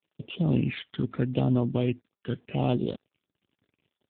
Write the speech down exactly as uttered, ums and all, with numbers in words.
challenge to Cardano by Tartaglia.